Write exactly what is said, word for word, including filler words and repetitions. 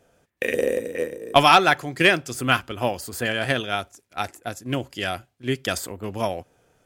Av alla konkurrenter som Apple har så ser jag hellre att, att, att Nokia lyckas och går bra